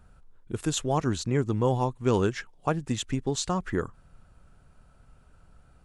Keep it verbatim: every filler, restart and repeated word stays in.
If this water is near the Mohawk village, why did these people stop here?